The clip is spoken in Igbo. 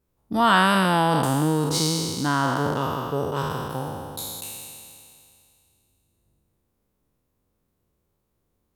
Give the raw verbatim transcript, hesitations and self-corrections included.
Nwaanyị ahụ nọ ọdụ n'oche na-agụ akwụkwọ.